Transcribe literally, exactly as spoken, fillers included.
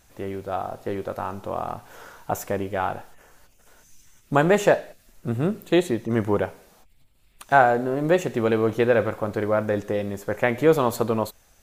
ti aiuta, ti aiuta tanto a, a scaricare. Ma invece, mhm, sì, sì, dimmi pure. Eh, no, invece ti volevo chiedere per quanto riguarda il tennis, perché anch'io sono stato uno